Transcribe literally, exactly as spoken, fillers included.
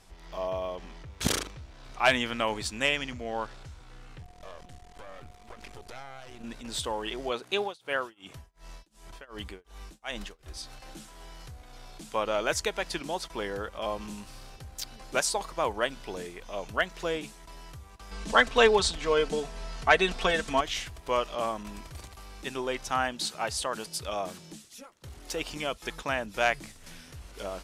Um, I don't even know his name anymore. Um, when people die in, in the story, it was it was very, very good. I enjoyed this. But uh, let's get back to the multiplayer. Um, let's talk about rank play. Um, rank play, rank play was enjoyable. I didn't play it much, but um, in the late times, I started uh, taking up the clan back uh,